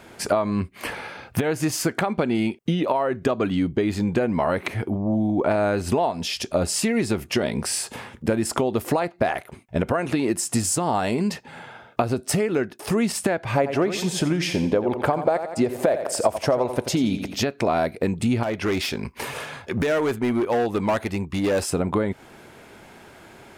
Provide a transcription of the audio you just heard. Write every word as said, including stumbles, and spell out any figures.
Um, there's this uh, company, E R W, based in Denmark, who has launched a series of drinks that is called the Flight Pack. And apparently it's designed as a tailored three-step hydration, hydration solution that will combat the effects of travel fatigue, jet lag, and dehydration. Bear with me with all the marketing B S that I'm going